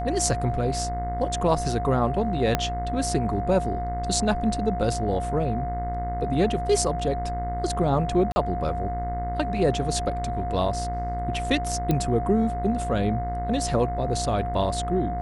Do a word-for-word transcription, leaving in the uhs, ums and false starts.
In the second place, hot cloth is ground on the edge to a single bevel to snap into the bezel or frame, but the edge of this object was ground to a double bevel, like the edge of a spectacle glass, which fits into a groove in the frame and is held by the side bar screw.